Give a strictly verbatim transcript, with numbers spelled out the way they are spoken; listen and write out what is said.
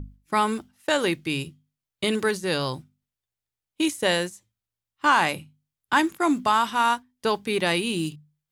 from Felipe in Brazil. He says, "Hi, I'm from Barra do Piraí,